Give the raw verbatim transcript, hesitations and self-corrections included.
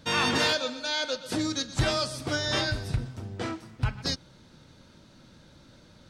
I had an attitude adjustment. I did